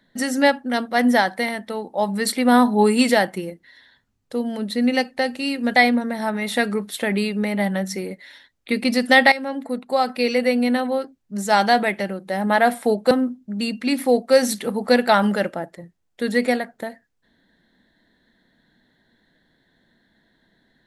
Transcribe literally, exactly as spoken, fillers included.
जिसमें अपन अपन जाते हैं तो ऑब्वियसली वहां हो ही जाती है। तो मुझे नहीं लगता कि टाइम हमें हमेशा ग्रुप स्टडी में रहना चाहिए, क्योंकि जितना टाइम हम खुद को अकेले देंगे ना वो ज्यादा बेटर होता है, हमारा फोकम डीपली फोकस्ड होकर काम कर पाते हैं। तुझे क्या लगता है?